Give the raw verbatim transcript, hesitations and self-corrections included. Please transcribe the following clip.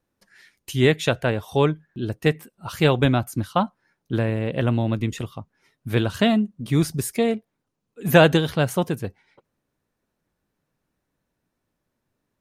תהיה כשאתה יכול לתת הכי הרבה מעצמך אל המועמדים שלך. ולכן גיוס בסקייל זה הדרך לעשות את זה.